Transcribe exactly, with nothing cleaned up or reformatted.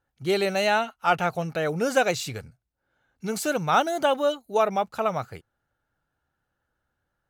गेलेनाया आधा घन्टायावनो जागायसिगोन। नोंसोर मानो दाबो वार्म-आप खालामाखै?